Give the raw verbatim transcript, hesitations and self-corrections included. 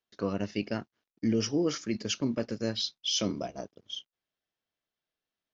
discográfica, los huevos fritos con patatas son baratos.